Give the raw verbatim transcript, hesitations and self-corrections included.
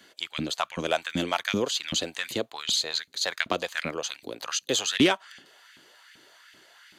y cuando está por delante en el marcador, si no sentencia, pues es ser capaz de cerrar los encuentros. Eso sería